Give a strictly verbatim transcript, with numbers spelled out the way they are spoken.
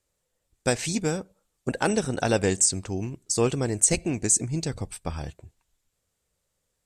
Bei Fieber und anderen Allerweltssymptomen sollte man den Zeckenbiss im Hinterkopf behalten.